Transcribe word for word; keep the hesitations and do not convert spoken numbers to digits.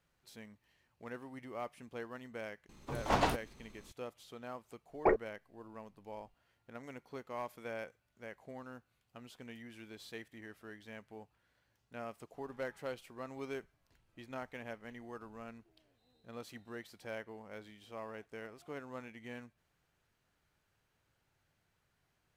Whenever we do option play running back, that running back is going to get stuffed. So now if the quarterback were to run with the ball, and I'm going to click off of that, that corner, I'm just going to use this safety here, for example. Now if the quarterback tries to run with it, he's not going to have anywhere to run unless he breaks the tackle, as you saw right there. Let's go ahead and run it again.